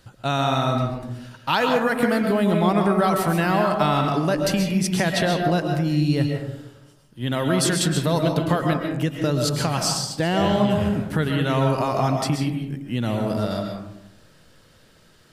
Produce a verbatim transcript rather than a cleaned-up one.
Um, I would recommend going a monitor route for now. Um, let T Vs catch up. Let the you know research and development department get those costs down. Pretty you know uh, on T V. You know. Uh,